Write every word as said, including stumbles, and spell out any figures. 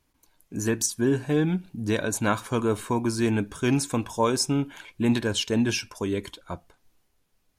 Selbst Wilhelm, der als Nachfolger vorgesehene Prinz von Preußen, lehnte das ständische Projekt ab.